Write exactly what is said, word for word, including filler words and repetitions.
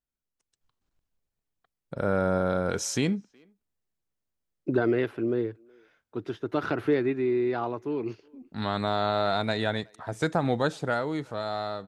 آه الصين. ده مية في المية. كنتش تتأخر فيها، دي دي على طول. ما انا انا يعني حسيتها مباشرة قوي ف